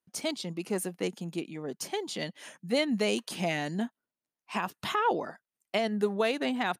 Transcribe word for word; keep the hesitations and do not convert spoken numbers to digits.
attention, because if they can get your attention, then they can have power. And the way they have